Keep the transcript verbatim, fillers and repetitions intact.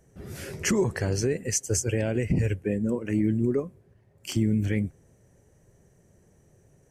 Ĉu-okaze estas reale Herbeno la junulo, kiun renkontis Marinjo?